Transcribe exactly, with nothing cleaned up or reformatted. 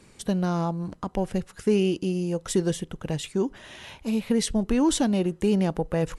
ώστε να αποφευχθεί η οξύδωση του κρασιού. Ε, χρησιμοποιούσαν ερητίνη από πεύκο